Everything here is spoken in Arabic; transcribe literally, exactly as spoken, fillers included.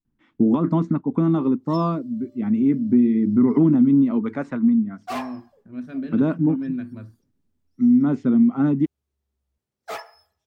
وغلطه مثلا اكون انا غلطتها ب... يعني ايه ب... برعونه مني او بكسل مني يعني. اه مثلا بقينا فده اكبر م... منك مثلا. مثلا انا دي